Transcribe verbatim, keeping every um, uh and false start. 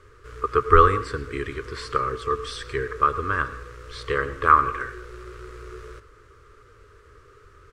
But the brilliance and beauty of the stars are obscured by the man staring down at her.